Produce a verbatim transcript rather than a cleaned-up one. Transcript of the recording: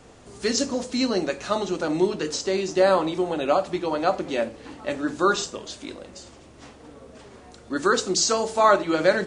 physical feeling that comes with a mood that stays down even when it ought to be going up again, and reverse those feelings. Reverse them so far that you have energy